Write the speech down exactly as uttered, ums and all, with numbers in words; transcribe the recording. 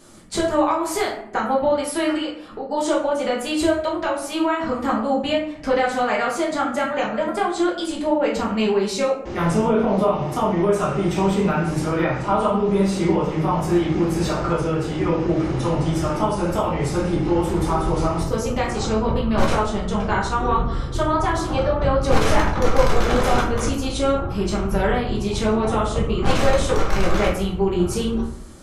车头凹陷，挡风玻璃碎裂，无辜受波及的机车东倒西歪，横躺路边。拖吊车来到现场，将两辆轿车一起拖回场内维修。两车会碰撞，肇女为产地邱姓男子车辆擦撞路边熄火停放之一部自小客车及右部普重机车，造成肇女身体多处擦挫伤。所幸该起车祸并没有造成重大伤亡，双方驾驶也都没有酒驾，拖过无辜遭殃的汽机车赔偿责任以及车祸肇事比例归属，还有待进一步厘清。